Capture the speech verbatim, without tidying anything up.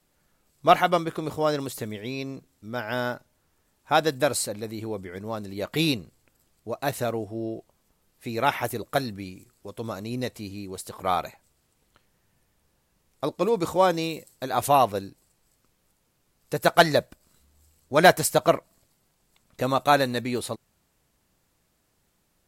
مرحبا بكم إخواني المستمعين مع هذا الدرس الذي هو بعنوان اليقين وأثره في راحة القلب وطمأنينته واستقراره. القلوب إخواني الأفاضل تتقلب ولا تستقر، كما قال النبي صلى الله عليه وسلم: